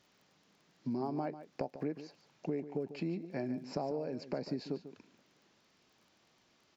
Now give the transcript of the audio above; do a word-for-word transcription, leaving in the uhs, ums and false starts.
Marmite Pork Ribs Kuih Kochi and Sour and Spicy Soup